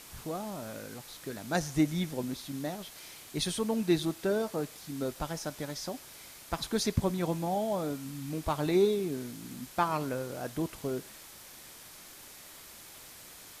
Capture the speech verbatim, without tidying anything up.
fois euh, lorsque la masse des livres me submerge. Et ce sont donc des auteurs euh, qui me paraissent intéressants, parce que ces premiers romans euh, m'ont parlé, euh, parlent à d'autres